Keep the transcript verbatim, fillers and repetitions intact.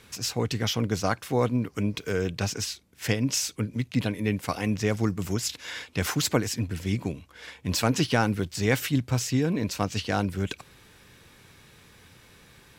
Das ist heute ja schon gesagt worden und äh, das ist Fans und Mitgliedern in den Vereinen sehr wohl bewusst. Der Fußball ist in Bewegung. In zwanzig Jahren wird sehr viel passieren. In zwanzig Jahren wird